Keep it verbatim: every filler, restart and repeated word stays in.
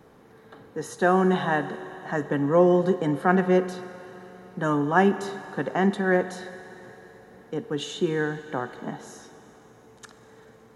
The stone had, had been rolled in front of it. No light could enter it. It was sheer darkness.